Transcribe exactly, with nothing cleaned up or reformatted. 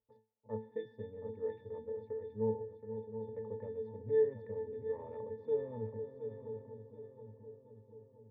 are facing in the direction of the x is normal. So if I click on this one here, it's going to draw it out like so.